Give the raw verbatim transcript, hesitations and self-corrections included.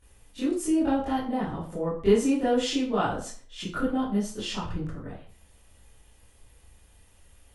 She would see about that now, for busy though she was, she could not miss the shopping parade.